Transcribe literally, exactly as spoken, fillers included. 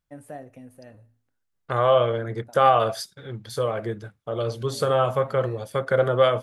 كان سهل كان سهل. اه انا طب جبتها بس- بسرعة جدا. خلاص بص انا ماشي هفكر، يلا. هفكر انا بقى